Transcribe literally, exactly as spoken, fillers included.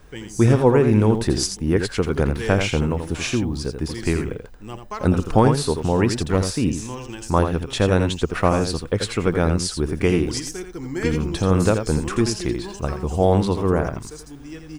We have already noticed the extravagant fashion of the shoes at this period, and the points of Maurice de Boissy might have challenged the prize of extravagance with a gaze, being turned up and twisted like the horns of a ram.